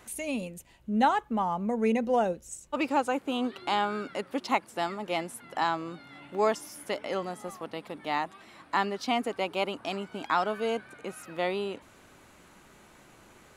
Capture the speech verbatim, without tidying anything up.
vaccines, not mom Marina Bloats. Well, because I think um, it protects them against um, worse illnesses what they could get. Um, the chance that they're getting anything out of it is very